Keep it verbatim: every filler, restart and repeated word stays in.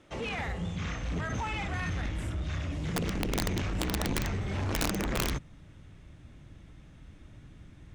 Here, for a point of reference.